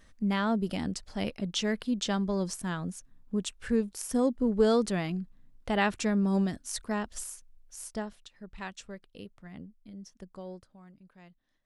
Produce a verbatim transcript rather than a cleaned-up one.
now began to play a jerky jumble of sounds, which proved so bewildering that after a moment Scraps stuffed her patchwork apron into the gold horn and cried,